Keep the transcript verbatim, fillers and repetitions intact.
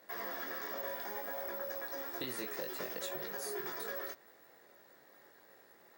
Physical attachments.